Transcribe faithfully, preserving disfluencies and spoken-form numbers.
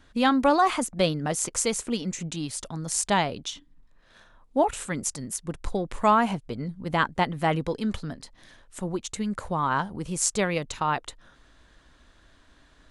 The umbrella has been most successfully introduced on the stage. What, for instance, would Paul Pry have been without that valuable implement for which to inquire with his stereotyped